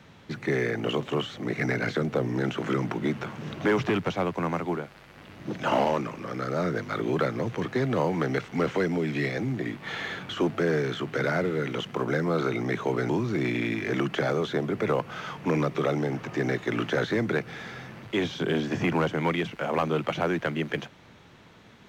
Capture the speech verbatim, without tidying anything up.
Es que nosotros, mi generación, también sufrió un poquito. ¿Ve usted el pasado con amargura? No, no, no, nada de amargura, ¿no? ¿Por qué no? Me, me, me fue muy bien y supe superar los problemas de mi juventud y he luchado siempre, pero uno naturalmente tiene que luchar siempre. Es, es decir, unas memorias hablando del pasado y también pensando.